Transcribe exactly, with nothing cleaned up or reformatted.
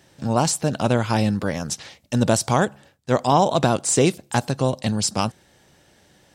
less than other high-end brands. And the best part? They're all about safe, ethical, and responsible.